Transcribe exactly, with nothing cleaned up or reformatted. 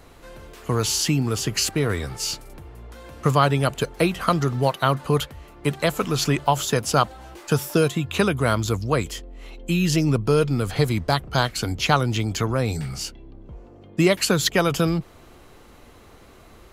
for a seamless experience. Providing up to eight hundred watt output, it effortlessly offsets up to thirty kilograms of weight, easing the burden of heavy backpacks and challenging terrains. The exoskeleton